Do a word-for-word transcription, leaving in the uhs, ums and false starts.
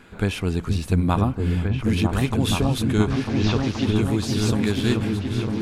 pêche sur les écosystèmes marins, j'ai pris conscience que les scientifiques devaient aussi s'engager